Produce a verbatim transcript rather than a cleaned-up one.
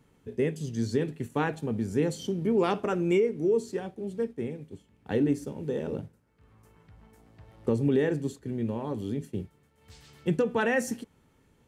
detentos, dizendo que Fátima Bezerra subiu lá para negociar com os detentos a eleição dela, com as mulheres dos criminosos, enfim. Então parece que